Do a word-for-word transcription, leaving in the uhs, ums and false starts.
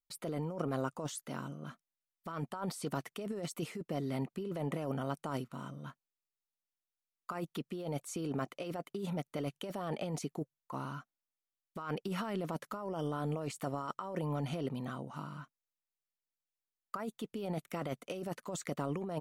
taistele nurmella kostealla, vaan tanssivat kevyesti hypellen pilven reunalla taivaalla. Kaikki pienet silmät eivät ihmettele kevään ensikukkaa, vaan ihailevat kaulallaan loistavaa auringon helminauhaa. Kaikki pienet kädet eivät kosketa lumen